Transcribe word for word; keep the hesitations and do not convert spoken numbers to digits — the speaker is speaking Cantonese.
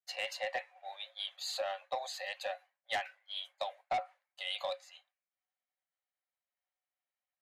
斜斜的每頁上都寫着仁義道德幾個字。